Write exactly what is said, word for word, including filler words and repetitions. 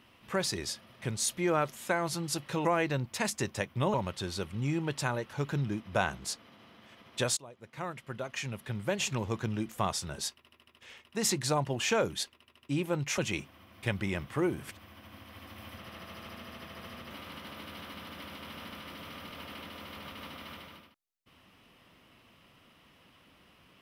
Presses can spew out thousands of tried and tested technologies of new metallic hook and loop bands, just like the current production of conventional hook and loop fasteners. This example shows even technology can be improved.